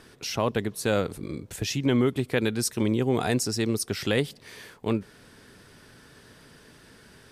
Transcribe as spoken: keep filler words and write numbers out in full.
schaut, da gibt es ja verschiedene Möglichkeiten der Diskriminierung. Eins ist eben das Geschlecht und